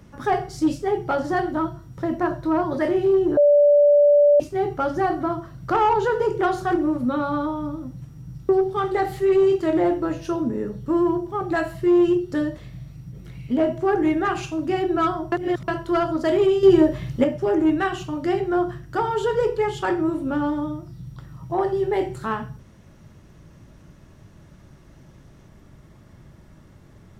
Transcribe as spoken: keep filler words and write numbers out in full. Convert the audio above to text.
Après, si ce n'est pas avant, prépare-toi, on dérive. Si ce n'est pas avant, quand je déclencherai le mouvement. Pour prendre la fuite, les boches au mur, pour prendre la fuite. Les poilus marcheront gaiement, prépare-toi Rosalie, les poilus marcheront gaiement, quand je déclencherai le mouvement, on y mettra